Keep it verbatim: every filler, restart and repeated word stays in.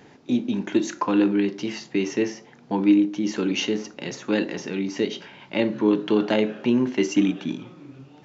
IT includes collaborative spaces mobility solutions as well as A research and prototyping facility